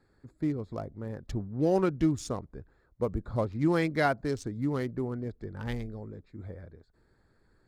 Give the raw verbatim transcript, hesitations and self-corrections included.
it feels like, man, to want to do something, but because you ain't got this or you ain't doing this, then I ain't going to let you have this.